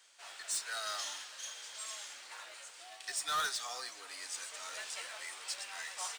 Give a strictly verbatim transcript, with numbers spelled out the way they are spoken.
It's um, it's not as Hollywoody as I thought it was gonna be, which is nice.